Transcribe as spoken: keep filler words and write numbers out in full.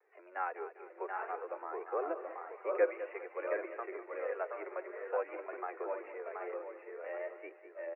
seminario infortunato da Michael, si capisce che voleva soltanto la firma di un foglio in cui Michael diceva che eh, sì, eh,